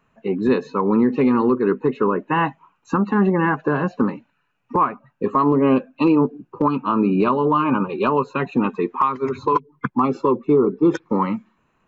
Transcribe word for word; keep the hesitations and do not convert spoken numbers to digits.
exist. So when you're taking a look at a picture like that, sometimes you're going to have to estimate. But if I'm looking at any point on the yellow line, on the yellow section, that's a positive slope. My slope here at this point